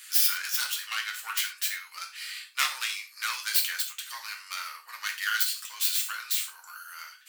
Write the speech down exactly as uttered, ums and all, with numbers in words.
It's, uh, it's absolutely my good fortune to uh, not only know this guest, but to call him uh, one of my dearest and closest friends for uh,